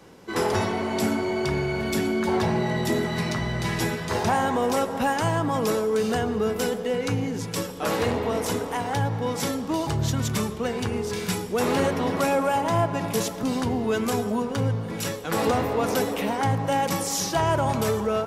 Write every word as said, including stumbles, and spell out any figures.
Pamela, Pamela, remember the days of inkwells and apples and books and school plays, when little Brer Rabbit kissed Pooh in the wood, and Fluff was a cat that sat on the rug.